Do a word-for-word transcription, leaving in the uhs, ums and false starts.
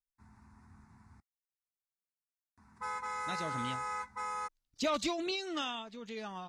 那叫什么呀？叫救命啊！就这样啊。